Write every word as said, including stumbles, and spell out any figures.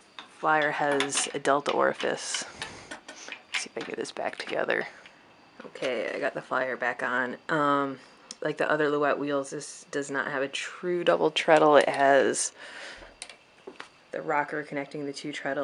flyer has a delta orifice. Let's see if I get this back together. Okay, I got the flyer back on. Um, like the other Lewitt wheels, this does not have a true double treadle. It has the rocker connecting the two treadles.